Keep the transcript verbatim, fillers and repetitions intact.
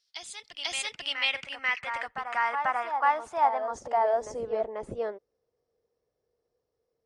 Es el primer, es el primer primate tropical para el cual se ha demostrado su hibernación.